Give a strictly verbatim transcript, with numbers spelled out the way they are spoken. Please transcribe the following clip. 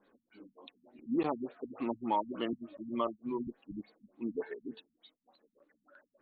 Wie heißt das noch mal, wenn sich jemand nur mit Gewichten unterhält?